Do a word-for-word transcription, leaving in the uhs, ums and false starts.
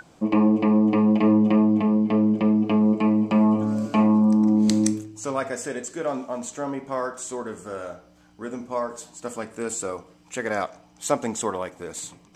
So like I said, it's good on, on strummy parts, sort of uh, rhythm parts, stuff like this, so check it out. Something sort of like this.